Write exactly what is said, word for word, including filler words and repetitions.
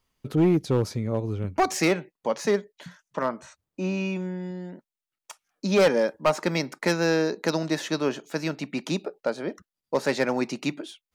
gratuitos ou assim, algo do género. Pode ser, pode ser. Pronto. E, e era, basicamente, cada, cada um desses jogadores fazia um tipo de equipa, estás a ver? Ou seja, eram oito equipas.